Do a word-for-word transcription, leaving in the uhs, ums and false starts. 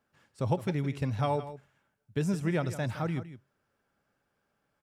So hopefully we can help business really understand how do you